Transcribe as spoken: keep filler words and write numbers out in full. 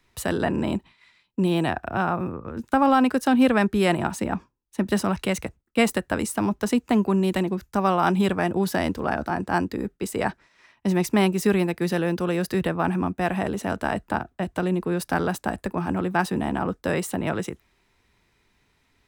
lapselle, niin, niin äh, tavallaan niin kuin, että se on hirveän pieni asia. Sen pitäisi olla keske, kestettävissä, mutta sitten kun niitä niin kuin, tavallaan hirveän usein tulee jotain tämän tyyppisiä. Esimerkiksi meidänkin syrjintäkyselyyn tuli just yhden vanhemman perheelliseltä, että, että oli niin kuin just tällaista, että kun hän oli väsyneenä ollut töissä, niin oli sitten